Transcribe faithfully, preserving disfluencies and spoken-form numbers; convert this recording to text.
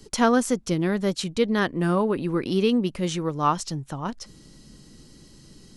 Tell us at dinner that you did not know what you were eating because you were lost in thought?